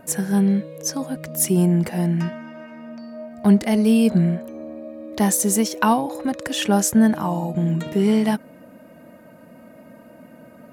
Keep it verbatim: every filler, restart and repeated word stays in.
Besitzerin zurückziehen können und erleben, dass sie sich auch mit geschlossenen Augen Bilder